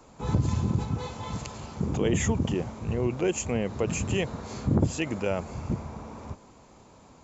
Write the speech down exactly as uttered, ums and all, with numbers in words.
Твои шутки неудачные почти всегда.